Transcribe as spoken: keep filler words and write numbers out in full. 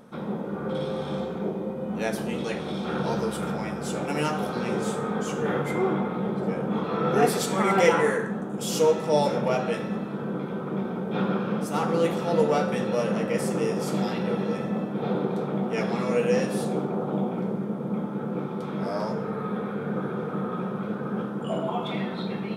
Yes, we need like all those coins. So, I mean, not coins, screws. Okay. This is where you get your so-called weapon. It's not really called a weapon, but I guess it is, kind of. Really. Yeah, wonder what it is? Well.